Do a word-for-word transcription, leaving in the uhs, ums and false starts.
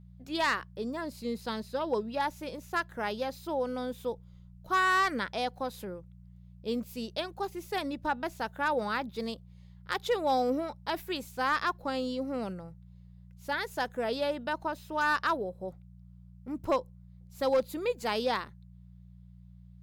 dia enya nsunsuanso wo wiase nsakraye so no nso kwa na ekosoro enti enkosisa nipa besakra won adwene atwe won ho afri saa akwan yi ho no saa nsakraye bekosoa awo ho mpo se wotumi gyaye a